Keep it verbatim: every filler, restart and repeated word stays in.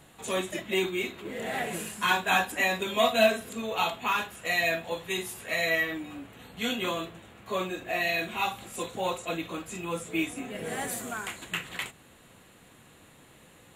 toys to play with, yes. and that um, the mothers who are part um, of this um, union can um, have support on a continuous basis. Yes, ma'am.